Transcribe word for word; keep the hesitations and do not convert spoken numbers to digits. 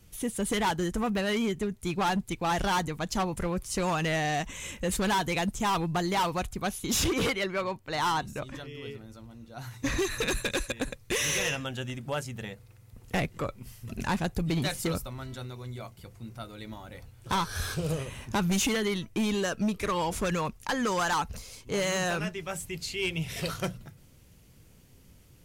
stessa serata ho detto vabbè, venite tutti quanti qua in radio, facciamo promozione, eh, suonate, cantiamo, balliamo, porti pasticcini, è il mio compleanno. Sì, già due se me ne sono mangiati. Michele ne ha mangiati quasi tre. Ecco, hai fatto benissimo. Adesso lo sto mangiando con gli occhi, ho puntato le more. Ah, avvicinate il, il microfono. Allora, eh, i pasticcini.